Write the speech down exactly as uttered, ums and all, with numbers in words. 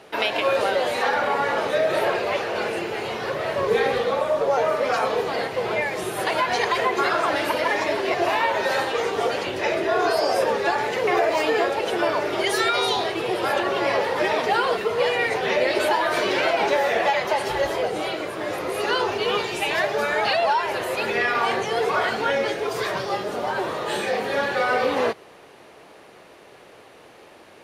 Make it close. I got you. I got you. Don't touch your mouth. This is because it's dirty now. Don't. Here. Very soft. You gotta touch this one. No, you don't care. It was a secret. It was one one business.